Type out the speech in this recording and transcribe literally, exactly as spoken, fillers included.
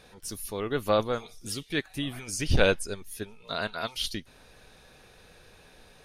zufolge war beim subjektiven Sicherheitsempfinden ein Anstieg